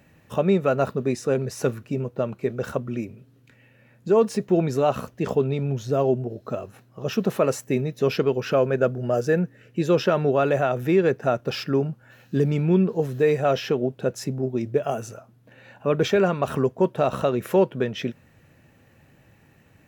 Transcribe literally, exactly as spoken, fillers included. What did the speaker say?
חמים ואנחנו בישראל מסווגים אותם כמחבלים. זה עוד סיפור מזרח תיכוני מוזר ומורכב. הרשות הפלסטינית, זו שבראשה עומד אבו מאזן, היא זו שאמורה להעביר את התשלום למימון עובדי השירות הציבורי בעזה. אבל בשל המחלוקות החריפות בין שלטון